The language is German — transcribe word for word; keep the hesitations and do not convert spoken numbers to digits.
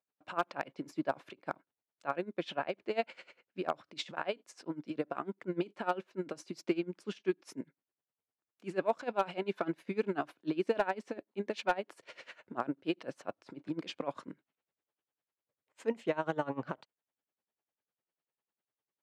Apartheid in Südafrika. Darin beschreibt er, wie auch die Schweiz und ihre Banken mithalfen, das System zu stützen. Diese Woche war Henny van Vuuren auf Lesereise in der Schweiz. Maren Peters hat mit ihm gesprochen. Fünf Jahre lang hat